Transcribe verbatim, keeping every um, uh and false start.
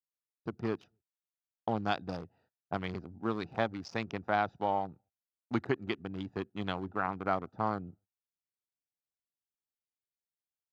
to pitch on that day. I mean, it's a really heavy sinking fastball. We couldn't get beneath it. You know, we grounded out a ton.